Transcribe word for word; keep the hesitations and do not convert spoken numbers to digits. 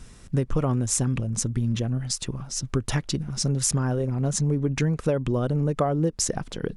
They put on the semblance of being generous to us, of protecting us, and of smiling on us, and we would drink their blood and lick our lips after it.